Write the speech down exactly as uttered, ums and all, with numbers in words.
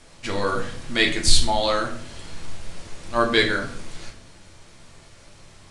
or make it smaller or bigger.